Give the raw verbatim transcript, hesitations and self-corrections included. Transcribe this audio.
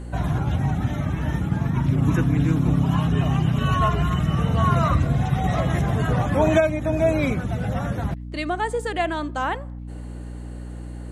Pusat milieu bu. Tunggangi, tunggangi. Terima kasih sudah nonton.